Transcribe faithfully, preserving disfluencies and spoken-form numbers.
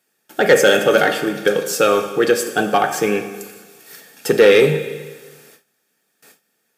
like I said, until they're actually built. So we're just unboxing today.